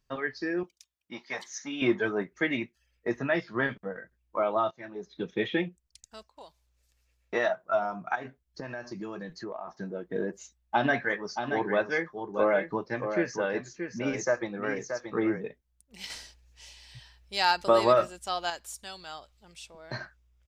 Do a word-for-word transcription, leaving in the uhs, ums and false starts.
or two, you can see there's like pretty. It's a nice river where a lot of families go fishing. Oh, cool. Yeah, um, I tend not to go in it too often though, because it's I'm not great with cold weather, cold weather, or cold temperatures. So it's me stepping the river. It's freezing. Yeah, I believe it because it's all that snow melt. I'm sure.